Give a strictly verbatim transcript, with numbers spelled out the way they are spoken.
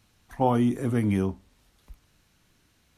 Rhoi Efengyl.